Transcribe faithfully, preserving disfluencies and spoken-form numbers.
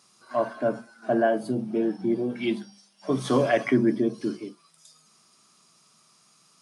of the Palazzo Belviro is also attributed to him.